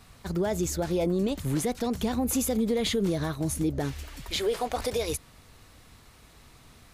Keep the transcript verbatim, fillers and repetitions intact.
Ardoises et soirées animées vous attendent quarante-six avenue de la Chaumière à Ronces-les-Bains. Jouer comporte des risques.